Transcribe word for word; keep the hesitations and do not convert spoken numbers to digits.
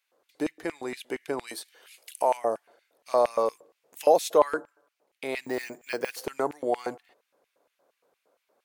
big penalties, big penalties are uh, false start, and then that's their number one.